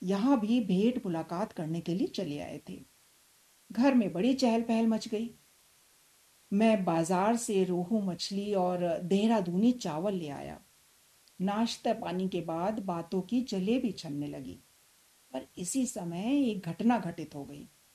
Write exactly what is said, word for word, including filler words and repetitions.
यहाँ भी भेंट मुलाकात करने के लिए चले आए थे। घर में बड़ी चहल पहल मच गई। मैं बाजार से रोहू मछली और देहरादूनी चावल ले आया। नाश्ता पानी के बाद बातों की जलेबी छनने लगी, पर इसी समय एक घटना घटित हो गई।